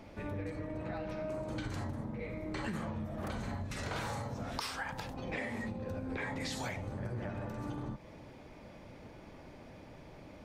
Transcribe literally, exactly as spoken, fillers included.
Crap. Back this way.